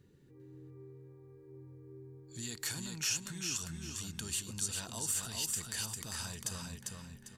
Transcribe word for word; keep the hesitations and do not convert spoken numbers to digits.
Wir können spüren, wie durch unsere aufrechte Körperhaltung